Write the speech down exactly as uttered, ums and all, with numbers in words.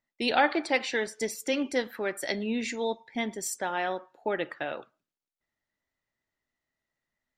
The architecture is distinctive for its unusual pentastyle portico.